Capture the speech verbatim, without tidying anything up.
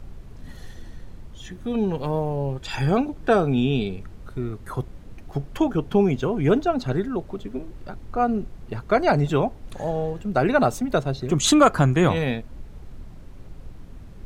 지금 어, 자유한국당이 그 교, 국토교통위죠 위원장 자리를 놓고 지금 약간 약간이 아니죠. 어, 좀 난리가 났습니다, 사실. 좀 심각한데요. 예.